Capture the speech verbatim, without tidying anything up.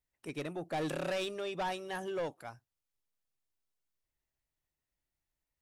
que quieren buscar el reino y vainas locas.